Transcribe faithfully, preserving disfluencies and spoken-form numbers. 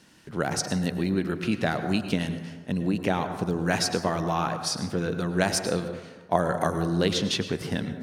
rest, and that we would repeat that week in and week out for the rest of our lives and for the, the rest of our, our relationship with him.